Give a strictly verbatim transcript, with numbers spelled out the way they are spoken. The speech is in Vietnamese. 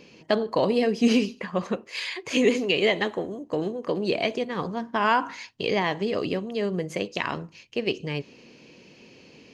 Tân cổ gieo duyên đồ, thì Linh nghĩ là nó cũng cũng cũng dễ chứ nó hổng có khó. Nghĩa là ví dụ giống như mình sẽ chọn cái việc này